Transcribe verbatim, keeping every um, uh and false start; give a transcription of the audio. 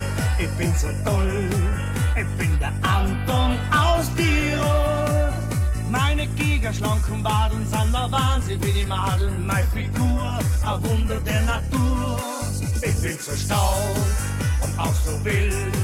Ich bin so toll, ich bin der Anton aus Tirol. Meine gigaschlanken Wadeln sind mir Wahnsinn wie die Madeln. Meine Figur, ein Wunder der Natur. Ich bin so stark und auch so wild.